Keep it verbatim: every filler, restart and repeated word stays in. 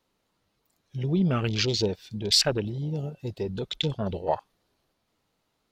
Louis-Marie Joseph de Sadeleer était docteur en droit.